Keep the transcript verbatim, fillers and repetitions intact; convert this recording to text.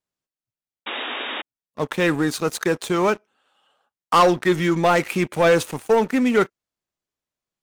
Okay, Reese, let's get to it. I'll give you my key players for Fulham. Give me your